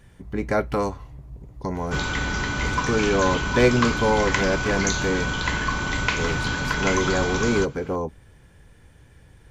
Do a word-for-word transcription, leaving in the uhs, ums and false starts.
explicar todo como estudio técnico, relativamente, eh, no diría aburrido, pero